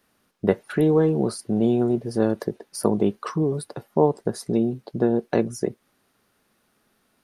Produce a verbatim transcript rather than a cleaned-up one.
The freeway was nearly deserted, so they cruised effortlessly to the exit.